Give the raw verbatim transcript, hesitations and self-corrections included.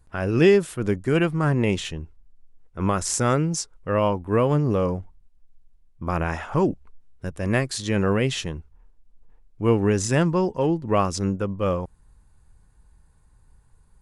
I live for the good of my nation, and my sons are all growing low. But I hope that the next generation will resemble old Rosin the Bow.